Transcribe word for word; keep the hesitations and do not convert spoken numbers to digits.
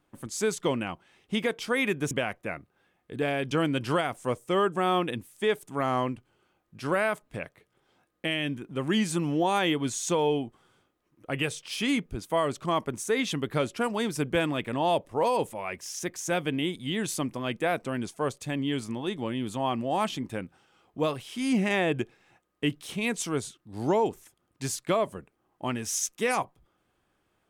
Francisco now. He got traded this back then uh, during the draft for a third round and fifth round draft pick. And the reason why it was so, I guess, cheap as far as compensation, because Trent Williams had been like an all-pro for like six, seven, eight years, something like that, during his first ten years in the league when he was on Washington. Well, he had a cancerous growth discovered on his scalp.